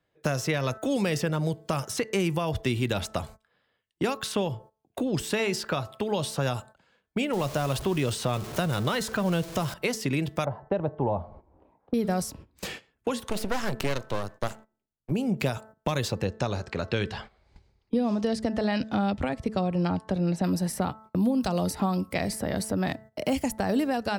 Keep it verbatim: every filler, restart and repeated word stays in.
Tää siellä kuumeisena, mutta se ei vauhtia hidasta. Jakso kuusi seitsemän tulossa ja minulla täällä studiossa on tänään naiskauneutta Essi Lindberg. Tervetuloa. Kiitos. Voisitko Essi vähän kertoa, että minkä parissa teet tällä hetkellä töitä? Joo, mä työskentelen uh, projektikoordinaattorina semmoisessa mun taloushankkeessa, jossa me ehkäistään ylivelkaantumista